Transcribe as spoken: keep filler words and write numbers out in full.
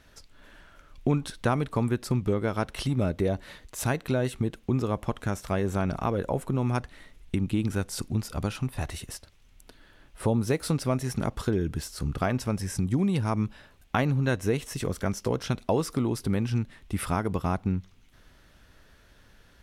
Und damit kommen wir zum Bürgerrat Klima, der zeitgleich mit unserer Podcast-Reihe seine Arbeit aufgenommen hat, im Gegensatz zu uns aber schon fertig ist. Vom sechsundzwanzigsten April bis zum dreiundzwanzigsten Juni haben hundertsechzig aus ganz Deutschland ausgeloste Menschen die Frage beraten: